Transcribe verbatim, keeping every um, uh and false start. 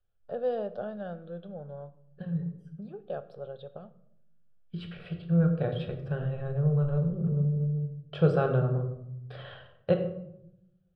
Evet, aynen duydum onu. Evet. Niye öyle yaptılar acaba? Hiçbir fikrim yok gerçekten yani. Umarım hmm, çözerler ama. E,